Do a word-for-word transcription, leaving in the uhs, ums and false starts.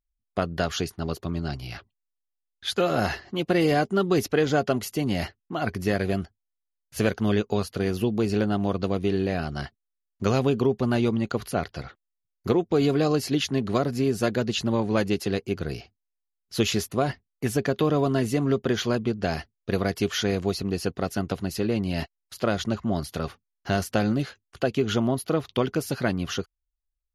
поддавшись на воспоминания. «Что, неприятно быть прижатым к стене, Марк Дервин?» Сверкнули острые зубы зеленомордого Виллиана, главы группы наемников Цартер. Группа являлась личной гвардией загадочного владетеля игры. Существа, из-за которого на Землю пришла беда, превратившая восемьдесят процентов населения в страшных монстров, а остальных — в таких же монстров, только сохранивших.